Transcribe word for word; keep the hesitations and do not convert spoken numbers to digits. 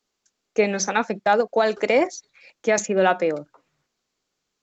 que nos han afectado, ¿cuál crees que ha sido la peor?